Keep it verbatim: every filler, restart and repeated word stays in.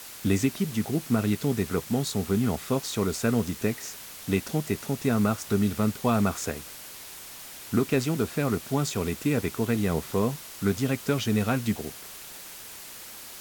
Les équipes du groupe Marieton Développement sont venues en force sur le salon d'ITEX, les trente et trente et un mars deux mille vingt-trois à Marseille. L'occasion de faire le point sur l'été avec Aurélien Aufort, le directeur général du groupe.